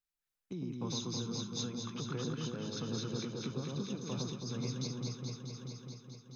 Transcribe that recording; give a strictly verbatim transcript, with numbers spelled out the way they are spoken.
E posso fazer o desenho que tu queres, é só dizer o que é que tu gostas e faço o desenho.